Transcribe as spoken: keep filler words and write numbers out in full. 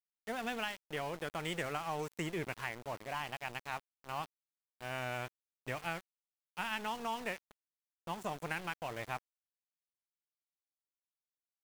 ไม่ไม่เป็นไรเดี๋ยวเดี๋ยวตอนนี้เดี๋ยวเราเอาซีนอื่นมาถ่ายกันก่อนก็ได้แล้วกันนะครับเนาะเออเดี๋ยวอ่าน้องน้องเดี๋ยวน้องสองคนนั้นมาก่อนเลยครับ